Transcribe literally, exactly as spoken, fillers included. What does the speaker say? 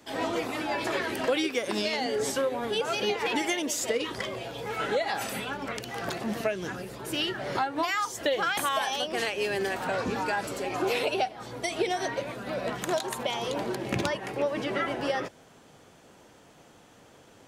What are you getting, Ian? Yes. You're getting steak? Yeah. I'm friendly. See? I want now, steak. Hot looking at you in that coat. You've got to take it. Yeah. The, you know, the, the, the bang. Like, what would you do to be on?